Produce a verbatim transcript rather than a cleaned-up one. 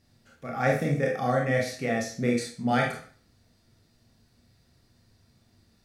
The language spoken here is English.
But I think that our next guest makes my